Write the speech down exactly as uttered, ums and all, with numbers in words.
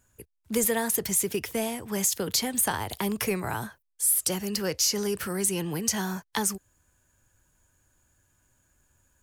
Visit us at Pacific Fair, Westville, Chermside and Coomera. Step into a chilly Parisian winter as